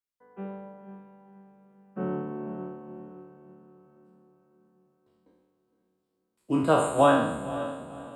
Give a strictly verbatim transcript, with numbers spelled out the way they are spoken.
Unter Freunden.